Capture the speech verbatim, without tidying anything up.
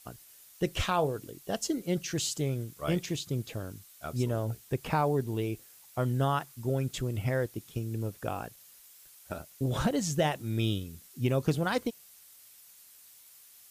The cowardly. That's an interesting, right. interesting term. Absolutely. You know, the cowardly are not going to inherit the kingdom of God. Huh. What does that mean? You know, because when I think